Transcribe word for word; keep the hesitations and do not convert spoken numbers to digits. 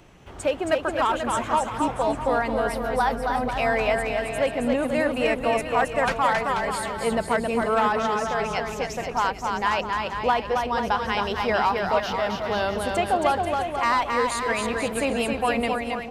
Taking the precautions to help people who are in those flood-prone areas so they can move their vehicles, park their cars in the parking garages starting at six o'clock tonight, like this one behind me here off Bush and Plume. So take a look at your screen. You can see the important